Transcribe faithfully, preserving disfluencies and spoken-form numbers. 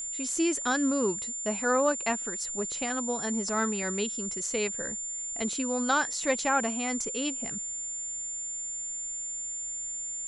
She sees unmoved the heroic efforts which Hannibal and his army are making to save her, and she will not stretch out a hand to aid him.